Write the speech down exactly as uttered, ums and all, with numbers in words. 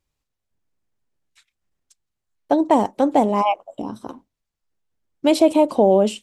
ตั้งแต่ตั้งแต่แรกเลยอะค่ะไม่ใช่แค่โค้ช